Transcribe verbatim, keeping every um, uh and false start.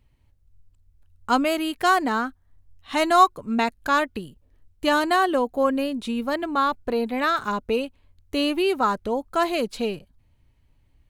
અમેરિકાના હેનોક મેકકાર્ટી, ત્યાંના લોકોને જીવનમાં પ્રેરણા આપે તેવી વાતો કહે છે.